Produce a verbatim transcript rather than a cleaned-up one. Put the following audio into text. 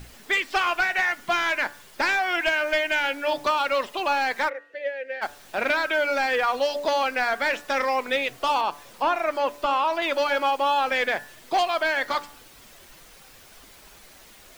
Visa vedenpään! Täydellinen nukahdus tulee Kärppien rädylle ja Lukon Westerholm niittaa armotta alivoimamaalin kolme kaksi.